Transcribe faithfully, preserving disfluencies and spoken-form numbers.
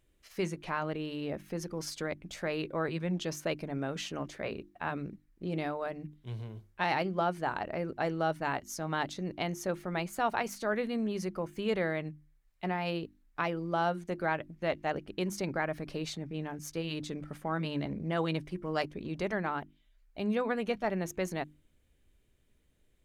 physicality, a physical stra- trait, or even just like an emotional trait. Um, you know, and mm-hmm. I, I love that. I I love that so much. And and so for myself, I started in musical theater, and and I I love the grat that that like instant gratification of being on stage and performing and knowing if people liked what you did or not. And you don't really get that in this business.